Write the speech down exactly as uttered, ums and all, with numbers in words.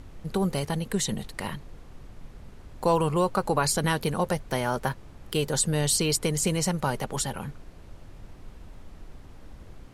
tunteitani kysynytkään. Koulun luokkakuvassa näytin opettajalta, kiitos myös siistin sinisen paitapuseron.